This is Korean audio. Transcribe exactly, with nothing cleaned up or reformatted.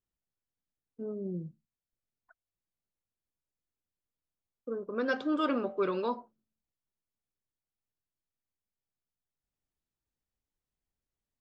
음. 그러니까 맨날 통조림 먹고 이런 거?